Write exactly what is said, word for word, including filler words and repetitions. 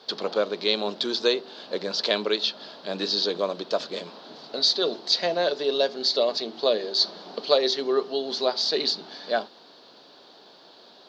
to prepare the game on Tuesday against Cambridge, and this is going to be a tough game. And still, ten out of the eleven starting players are players who were at Wolves last season. Yeah.